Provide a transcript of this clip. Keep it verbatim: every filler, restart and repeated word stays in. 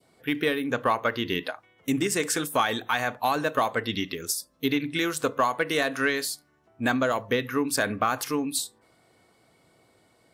Preparing the property data. In this Excel file, I have all the property details. It includes the property address, number of bedrooms and bathrooms,